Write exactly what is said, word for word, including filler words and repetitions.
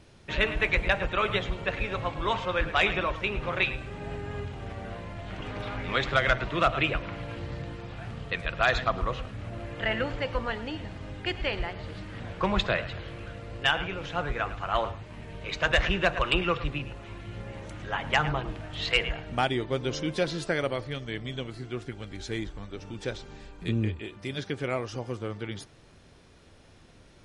Presente que Teatro Troya es un tejido fabuloso del país de los cinco ríos. Nuestra gratitud a Príamo. En verdad es fabuloso. Reluce como el Nilo. ¿Qué tela es esta? ¿Cómo está hecha? Nadie lo sabe, gran faraón. Está tejida con hilos divinos. La llaman seda. Mario, cuando escuchas esta grabación de mil novecientos cincuenta y seis, cuando escuchas, mm. eh, eh, tienes que cerrar los ojos durante un instante.